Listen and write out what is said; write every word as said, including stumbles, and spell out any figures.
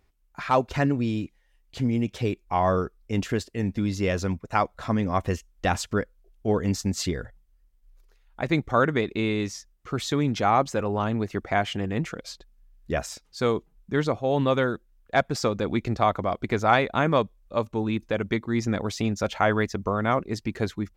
how can we communicate our interest and enthusiasm without coming off as desperate or insincere? I think part of it is pursuing jobs that align with your passion and interest. Yes. So there's a whole nother episode that we can talk about, because I, I'm a, of belief that a big reason that we're seeing such high rates of burnout is because we've